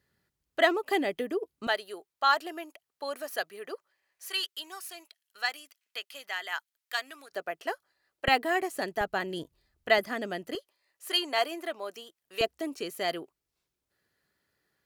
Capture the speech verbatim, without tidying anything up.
ప్రముఖ నటుడు మరియు పార్లమెంట్ పూర్వ సభ్యుడు శ్రీ ఇన్నోసెంట్ వరీద్ ఠెక్కెథాలా కన్నుమూత పట్ల ప్రగాఢ సంతాపాన్ని ప్రధాన మంత్రి శ్రీ నరేంద్ర మోదీ వ్యక్తం చేశారు.